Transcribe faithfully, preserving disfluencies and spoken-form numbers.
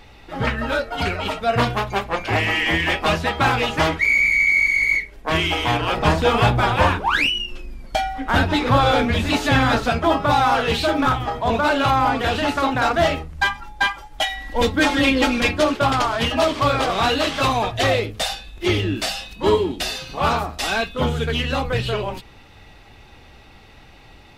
Le tir il est passé par ici. Il passera par là. Un tigre musicien, ça ne court pas les chemins. On va l'engager sans tarder. Au public mécontent, il montrera les dents et il bourrera à tous ceux qui l'empêcheront.